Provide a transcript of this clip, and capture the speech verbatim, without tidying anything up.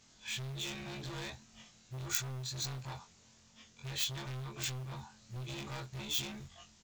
Wszędzie mgłę, duszący zapach leśnego grzyba, niewielgotnej ziemi.